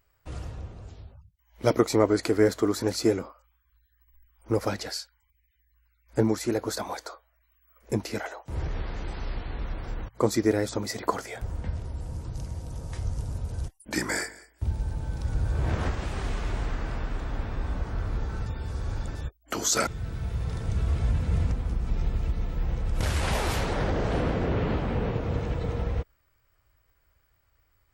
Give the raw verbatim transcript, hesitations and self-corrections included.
La próxima vez que veas tu luz en el cielo, no fallas. El murciélago está muerto. Entiérralo. Considera esto misericordia. Dime. Tú sabes.